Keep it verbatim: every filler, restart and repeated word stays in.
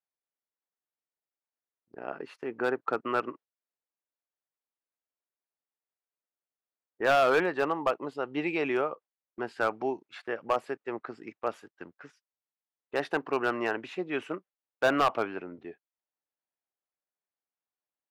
Ya, işte, garip kadınların Ya, öyle canım. Bak, mesela biri geliyor, mesela bu, işte, bahsettiğim kız, ilk bahsettiğim kız gerçekten problemli yani. Bir şey diyorsun, "Ben ne yapabilirim?" diyor.